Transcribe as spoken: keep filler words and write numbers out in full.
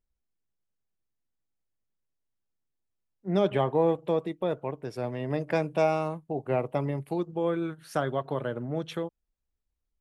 No, yo hago todo tipo de deportes. A mí me encanta jugar también fútbol, salgo a correr mucho.